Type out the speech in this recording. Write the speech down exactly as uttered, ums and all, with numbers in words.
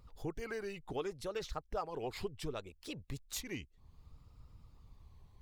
হোটেলের এই কলের জলের স্বাদটা আমার অসহ্য লাগে, কি বিচ্ছিরি!